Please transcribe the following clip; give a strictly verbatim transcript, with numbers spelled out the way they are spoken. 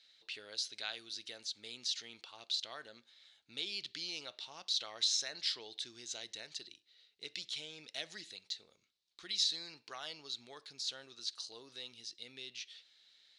purist, the guy who's against mainstream pop stardom, made being a pop star central to his identity. It became everything to him. Pretty soon, Brian was more concerned with his clothing, his image,